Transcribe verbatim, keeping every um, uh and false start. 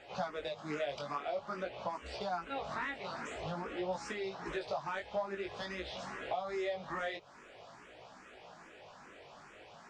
cover that we have. If I open the box here, oh, fabulous. You, will, you will see just a high quality finish, O E M grade.